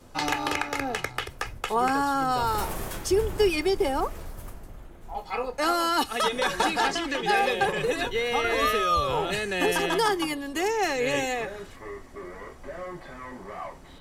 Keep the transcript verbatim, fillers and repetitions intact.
와, 지금 또 예매돼요? 어, 바로, 바로 아, 예매 지금 가시면 됩니다. 네. 예, 바로 해주세요. 네네. 어, 장난 아니겠는데? 네. 예.